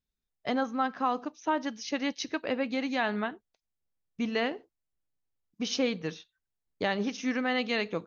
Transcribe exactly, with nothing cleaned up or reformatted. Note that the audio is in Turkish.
En azından kalkıp sadece dışarıya çıkıp eve geri gelmen bile bir şeydir. Yani hiç yürümene gerek yok.